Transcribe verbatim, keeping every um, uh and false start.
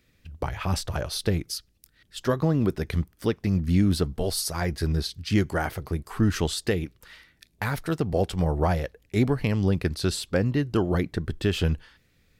by hostile states. Struggling with the conflicting views of both sides in this geographically crucial state, after the Baltimore riot, Abraham Lincoln suspended the right to petition